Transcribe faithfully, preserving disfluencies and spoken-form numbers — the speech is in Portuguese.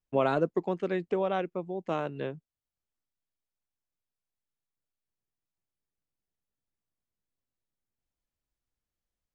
Demorada por conta de ter horário pra voltar, né?